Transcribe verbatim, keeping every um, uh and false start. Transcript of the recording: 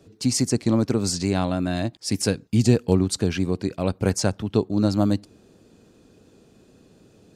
tisíce kilometrov vzdialené. Sice ide o ľudské životy, ale predsa tuto u nás máme